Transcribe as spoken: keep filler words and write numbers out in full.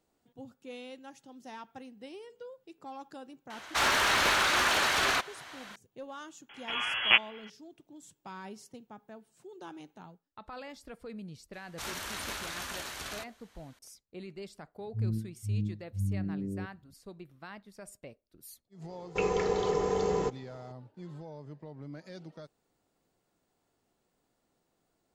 porque nós estamos é, aprendendo e colocando em prática os públicos. Eu acho que a escola, junto com os pais, tem papel fundamental. A palestra foi ministrada pelo psiquiatra Cleto Pontes. Ele destacou que o suicídio deve ser analisado sob vários aspectos. Envolve o familiar, envolve o problema educativo.